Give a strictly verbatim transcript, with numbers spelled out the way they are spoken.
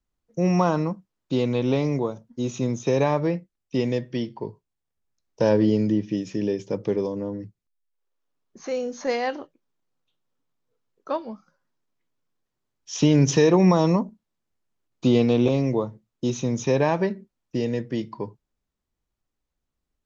Humano tiene lengua y sin ser ave tiene pico. Está bien difícil esta, perdóname. Sin ser, ¿cómo? Sin ser humano tiene lengua y sin ser ave tiene pico.